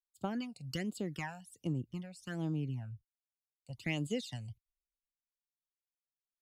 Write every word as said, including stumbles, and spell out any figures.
responding to denser gas in the interstellar medium. The transition